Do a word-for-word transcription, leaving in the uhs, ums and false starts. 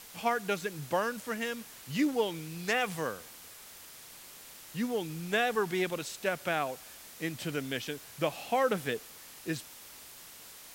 heart doesn't burn for him, you will never, you will never be able to step out into the mission. The heart of it is